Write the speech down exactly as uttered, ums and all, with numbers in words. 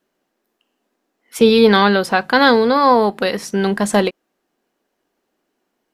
Sí, no, lo sacan a uno, pues nunca sale.